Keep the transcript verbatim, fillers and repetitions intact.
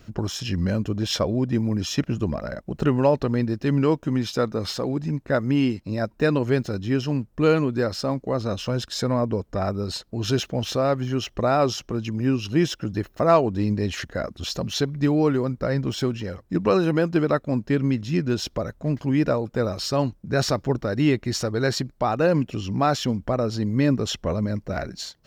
do procedimento de saúde em municípios do Maranhão. O tribunal também determinou que o Ministério da Saúde encaminhe em até noventa dias um plano de ação com as ações que serão adotadas, os responsáveis e os prazos para diminuir os riscos de fraude identificados. Estamos sempre de olho onde está indo o seu dinheiro. E o planejamento deverá conter medidas para concluir a alteração dessa portaria que estabelece parâmetros máximos para as emendas parlamentares.